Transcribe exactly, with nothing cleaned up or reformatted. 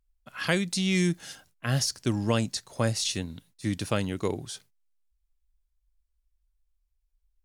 how do you ask the right question to define your goals?